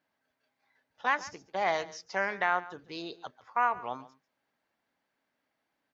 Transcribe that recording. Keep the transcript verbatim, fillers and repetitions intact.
Plastic bags turned out to be a problem.